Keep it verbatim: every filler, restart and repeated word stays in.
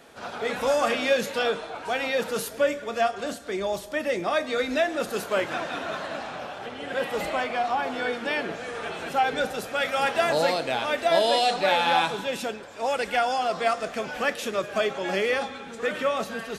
Before he used to, when he used to speak without lisping or spitting, I knew him then, Mister Speaker. Mister Speaker, I knew him then. So, Mister Speaker, I don't order. think I don't order. think the opposition ought to go on about the complexion of people here, because, Mister